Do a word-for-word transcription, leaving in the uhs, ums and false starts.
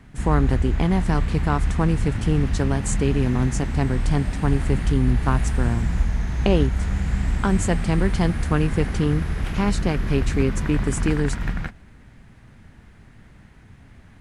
Performed at the N F L Kickoff twenty fifteen at Gillette Stadium on September tenth, twenty fifteen in Foxborough. eight. On September tenth, twenty fifteen, hashtag Patriots beat the Steelers.